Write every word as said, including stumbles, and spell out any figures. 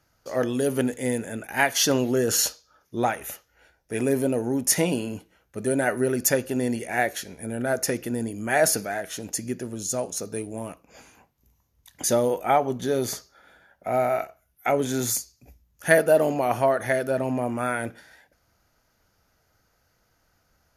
are living in an actionless life. They live in a routine, but they're not really taking any action, and they're not taking any massive action to get the results that they want. So I would just, uh, I was just had that on my heart, had that on my mind.